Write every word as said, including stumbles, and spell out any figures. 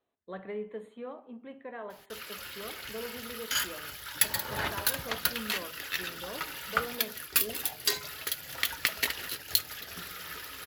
L'acreditació implicarà l'acceptació de les obligacions expressades al punt dos punt dos de l'annex u